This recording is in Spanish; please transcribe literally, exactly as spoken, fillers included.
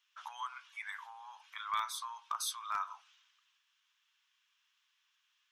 con y dejó el vaso a su lado.